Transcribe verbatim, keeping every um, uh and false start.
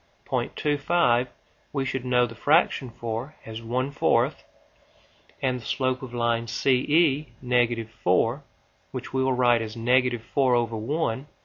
point two five we should know the fraction for as one fourth, and the slope of line C E, negative four, which we will write as negative four over one,